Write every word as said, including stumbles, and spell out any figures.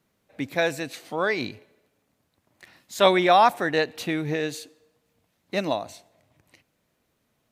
because it's free. So he offered it to his in-laws.